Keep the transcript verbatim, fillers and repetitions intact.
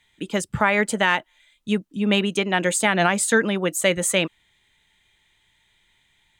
because prior to that, you you maybe didn't understand. And I certainly would say the same.